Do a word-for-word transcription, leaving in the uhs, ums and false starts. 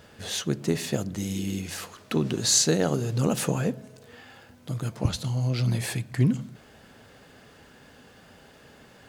Je souhaitais faire des photos de cerfs dans la forêt. Donc pour l'instant, j'en ai fait qu'une.